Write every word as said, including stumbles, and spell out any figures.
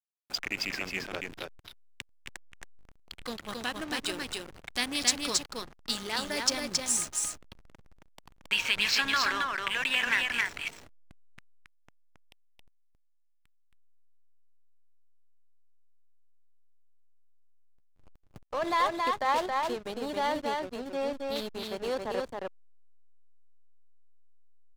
las crisis ambientales. Con Juan Pablo Mayor, Mayor Tania, Tania Chacón y Laura, Laura Llanes. Diseño sonoro, sonoro Gloria Hernández. Hola, Hola, ¿qué tal? ¿Qué tal? Bienvenidas, bienvenidas y bienvenidos a